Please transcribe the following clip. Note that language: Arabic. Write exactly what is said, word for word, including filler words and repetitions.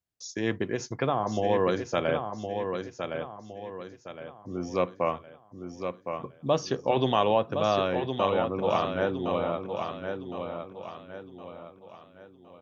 بس ايه بالاسم كده عم هو الرئيس بتاع العيال. عم هو الرئيس بتاع العيال. عم هو الرئيس بتاع العيال. بالظبط اه. بالظبط اه. بس يقعدوا مع الوقت بس بقى يقعدوا مع يبدأوا الوقت يعملوا بقى أعمال يقعدوا مع الوقت و... بقى أعمال و... وأعمال و...